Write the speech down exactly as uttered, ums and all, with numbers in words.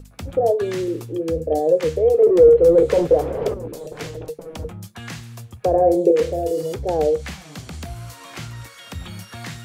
y, y entrar a los hoteles y de hecho él compra para vender, para abrir mercados.